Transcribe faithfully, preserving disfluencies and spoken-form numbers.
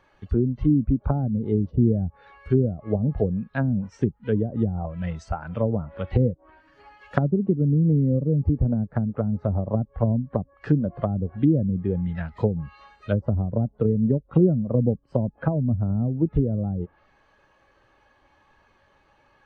พื้นที่พิพาทในเอเชียเพื่อหวังผลอ้างสิทธิระยะยาวในศาลระหว่างประเทศข่าวธุรกิจวันนี้มีเรื่องที่ธนาคารกลางสหรัฐพร้อมปรับขึ้นอัตราดอกเบี้ยในเดือนมีนาคมและสหรัฐเตรียมยกเครื่องระบบสอบเข้ามหาวิทยาลัย